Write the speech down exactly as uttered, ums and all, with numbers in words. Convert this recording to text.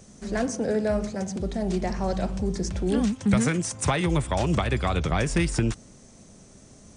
Pflanzenöle und Pflanzenbuttern, die der Haut auch Gutes tun. Das sind zwei junge Frauen, beide gerade dreißig, sind